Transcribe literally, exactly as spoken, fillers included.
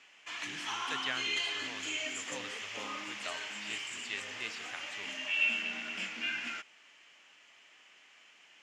平时在家里的时候呢，有空的时候会找一些时间练习打坐。